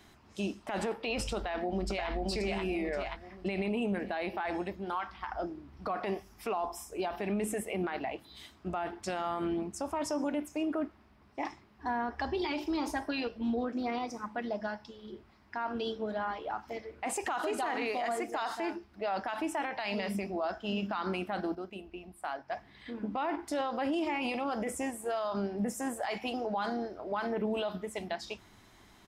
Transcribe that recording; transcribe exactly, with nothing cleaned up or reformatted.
कि का जो टेस्ट होता है वो मुझे वो मुझे लेने नहीं मिलता if I would have not gotten flops या फिर Mrs in my life. But so far so good, it's been good. कभी लाइफ में ऐसा कोई मोड़ नहीं आया जहाँ पर लगा कि काम नहीं हो रहा या फिर ऐसे काफी सारे ऐसे काफी काफी सारा टाइम ऐसे हुआ कि काम नहीं था दो दो तीन तीन साल तक. बट uh, वही है, you know, this is this is I think one one rule of this industry.